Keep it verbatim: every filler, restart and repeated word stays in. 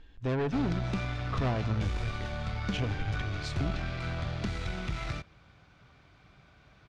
"There it is!" cried Limerick, jumping to his feet.